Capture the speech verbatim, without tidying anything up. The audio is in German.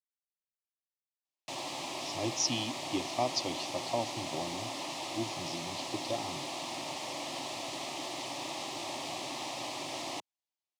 Falls Sie Ihr Fahrzeug verkaufen wollen, rufen Sie mich bitte an.